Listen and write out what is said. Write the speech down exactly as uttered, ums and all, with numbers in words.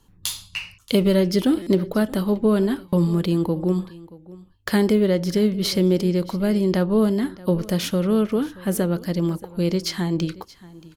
Ebiragiro nibikwataho boona omu muringo gumwe kandi ebiragiro ebi bishemereire kubarinda boona obutashororwa haza bakaremwa kuhwera ekihandiiko.